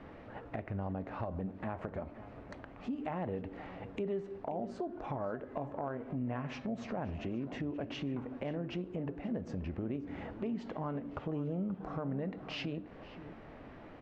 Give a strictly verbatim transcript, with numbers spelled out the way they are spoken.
economic hub in Africa. He added, "It is also part of our national strategy to achieve energy independence in Djibouti based on clean, permanent, cheap,